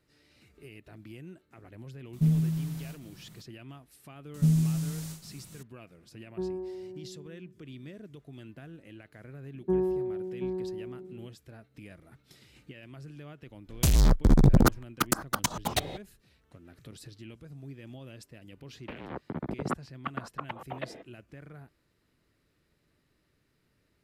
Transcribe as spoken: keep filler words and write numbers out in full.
Eh, también hablaremos de lo último de Jim Jarmusch, que se llama Father, Mother, Sister, Brother, se llama así. Y sobre el primer documental en la carrera de Lucrecia Martel, que se llama Nuestra Tierra. Y además del debate con todo esto, pues haremos una entrevista con Sergi López, con el actor Sergi López, muy de moda este año por Sirac, que esta semana estrena en cines La Terra